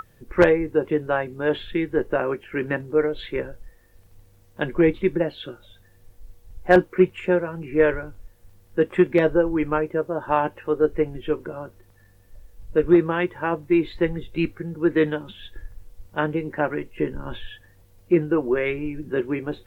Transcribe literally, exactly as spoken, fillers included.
Pray that in thy mercy that thou wouldst remember us here, and greatly bless us. Help preacher and hearer, that together we might have a heart for the things of God, that we might have these things deepened within us and encouraged in us in the way that we must